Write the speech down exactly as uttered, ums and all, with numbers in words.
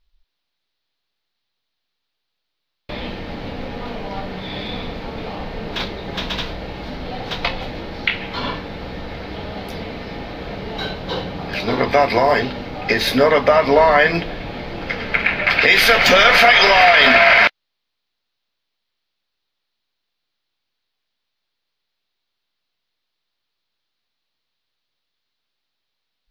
It's not a bad line. It's not a bad line. It's a perfect line.